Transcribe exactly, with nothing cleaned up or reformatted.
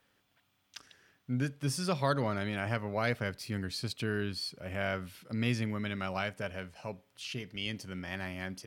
This is a hard one. I mean, I have a wife, I have two younger sisters, I have amazing women in my life that have helped shape me into the man I am today.